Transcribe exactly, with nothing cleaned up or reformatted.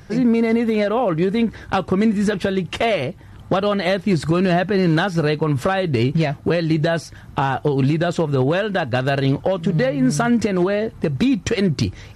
Does it mean anything at all? Do you think our communities actually care what on earth is going to happen in Nasrec on Friday, yeah. where leaders uh, or leaders of the world are gathering, or today mm. in Sandton, where the B twenty